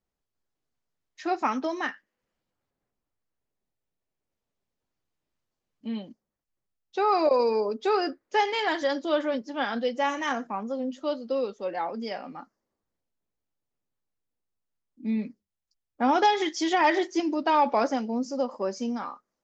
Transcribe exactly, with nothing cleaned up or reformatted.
车房都卖。嗯，就就在那段时间做的时候，你基本上对加拿大的房子跟车子都有所了解了嘛。嗯，然后但是其实还是进不到保险公司的核心啊。